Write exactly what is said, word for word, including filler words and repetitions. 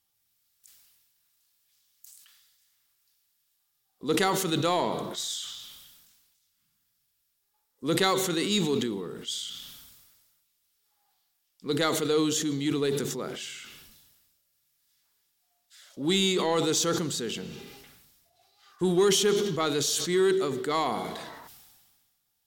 Look out for the dogs. Look out for the evildoers. Look out for those who mutilate the flesh. We are the circumcision, who worship by the Spirit of God